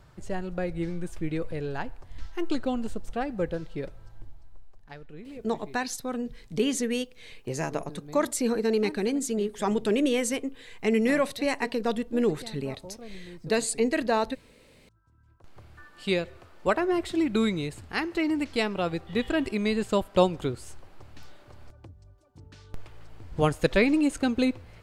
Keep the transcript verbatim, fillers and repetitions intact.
my channel by giving this video a like and click on the subscribe button here. No, op persworn deze week, je zou dat te kort zien, ga je dat niet meer kunnen inzingen. Ik zou moeten niet meer zitten en een uur of twee heb ik dat uit mijn hoofd geleerd. Dus inderdaad. Here, what I'm actually doing is, I'm training the camera with different images of Tom Cruise. Once the training is complete,